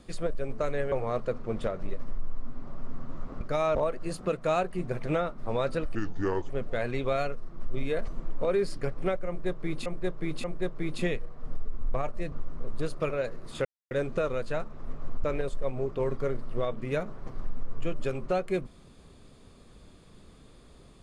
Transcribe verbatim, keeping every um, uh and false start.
इसमें जनता ने हमें वहां तक पहुंचा दिया और इस प्रकार की घटना हिमाचल के इतिहास में पहली बार हुई है। और इस घटनाक्रम के पीछे के पीछे के पीछे भारतीय जिस पर षड्यंत्र रचा ने उसका मुंह तोड़कर जवाब दिया। जो जनता के